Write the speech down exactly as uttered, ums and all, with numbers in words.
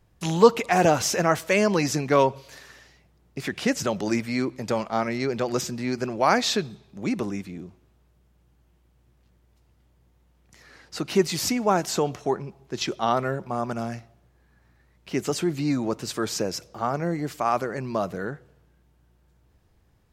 look at us and our families and go, if your kids don't believe you and don't honor you and don't listen to you, then why should we believe you? So kids, you see why it's so important that you honor mom and I? Kids, let's review what this verse says. Honor your father and mother